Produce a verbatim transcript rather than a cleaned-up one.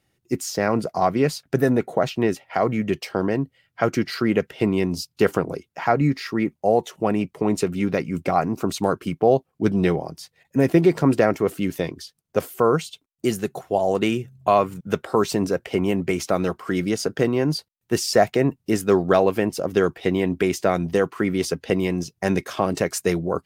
it sounds obvious, but then the question is, how do you determine how to treat opinions differently? How do you treat all twenty points of view that you've gotten from smart people with nuance? And I think it comes down to a few things. The first is the quality of the person's opinion based on their previous opinions. The second is the relevance of their opinion based on their previous opinions and the context they work